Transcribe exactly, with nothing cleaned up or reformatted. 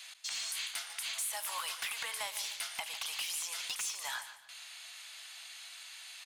Savourez Plus belle la vie avec les cuisines Ixina.